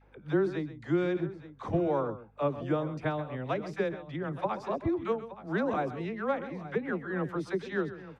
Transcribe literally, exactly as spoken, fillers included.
there's a good core of young talent here. Like you said, De'Aaron Fox, a lot of people don't realize, I mean, you're right, he's been here for, you know, for six years.